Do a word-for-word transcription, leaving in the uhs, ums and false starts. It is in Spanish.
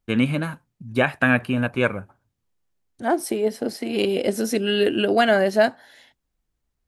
alienígenas ya están aquí en la Tierra. Ah, sí, eso sí, eso sí, lo, lo bueno de esa.